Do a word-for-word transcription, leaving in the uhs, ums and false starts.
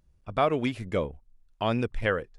About a week ago, on The Parrot,